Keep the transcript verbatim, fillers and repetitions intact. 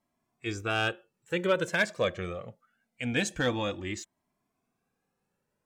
is that, think about the tax collector, though. In this parable, at least,